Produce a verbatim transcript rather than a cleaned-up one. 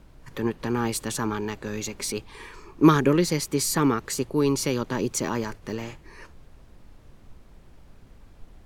naista samannäköiseksi, mahdollisesti samaksi kuin se, jota itse ajattelee.